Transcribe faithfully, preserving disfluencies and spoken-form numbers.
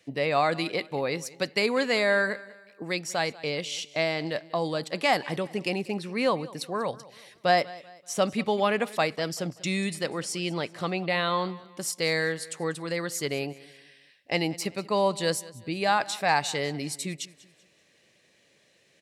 They are the It Boys, but they were there ringside-ish, and alleged, again, I don't think anything's real with this world, but some people wanted to fight them, some dudes that were seen like coming down the stairs towards where they were sitting, and in typical just biatch fashion, these two ch-